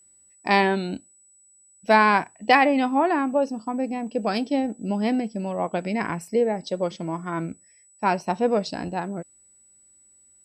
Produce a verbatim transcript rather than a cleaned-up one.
و در این حال هم باز میخوام بگم که با اینکه مهمه که مراقبین اصلی بچه با شما هم فلسفه باشن در مورد